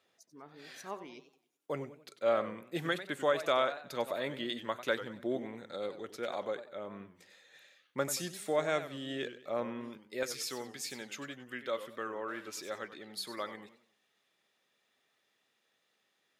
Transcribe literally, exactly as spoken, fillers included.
zu machen. Sorry. Und ähm, ich möchte, bevor ich da drauf eingehe, ich mache gleich einen Bogen, äh, Urte, aber ähm, man sieht vorher, wie ähm, er sich so ein bisschen entschuldigen will dafür bei Rory, dass er halt eben so lange nicht